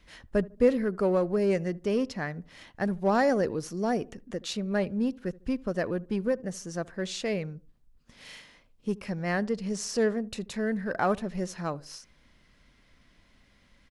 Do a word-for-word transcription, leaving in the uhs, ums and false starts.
but bid her go away in the daytime, and while it was light, that she might meet with people that would be witnesses of her shame. He commanded his servant to turn her out of his house.